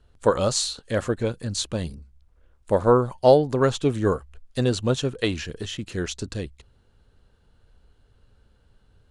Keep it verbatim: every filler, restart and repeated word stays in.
For us, Africa and Spain. For her, all the rest of Europe, and as much of Asia as she cares to take.